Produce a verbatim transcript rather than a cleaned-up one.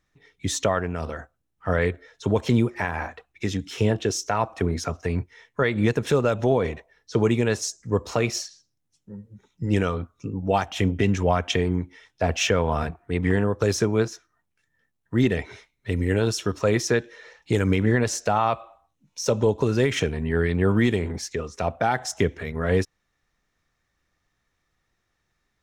you start another. All right. So what can you add? Because you can't just stop doing something, right? You have to fill that void. So what are you going to replace, you know, watching, binge watching that show on? Maybe you're going to replace it with reading. Maybe you're going to just replace it. You know, maybe you're going to stop subvocalization in your, in your reading skills, stop back skipping, right?